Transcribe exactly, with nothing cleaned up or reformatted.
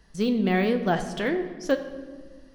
Is he Mary Lester? said